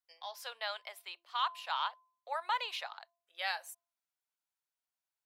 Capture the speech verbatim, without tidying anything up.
also known as the pop shot or money shot. Yes.